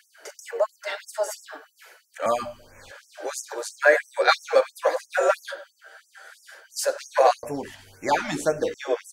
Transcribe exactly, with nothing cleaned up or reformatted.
تبكي مرة تعمل فظيعة. اه واسماعيل وقبل ما بتروح تتقلق صدقها على طول. يا عم نصدق ايه